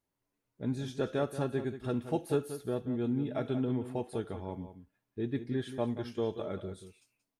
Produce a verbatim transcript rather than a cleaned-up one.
Wenn sich der derzeitige Trend fortsetzt, werden wir nie autonome Fahrzeuge haben, lediglich ferngesteuerte Autos.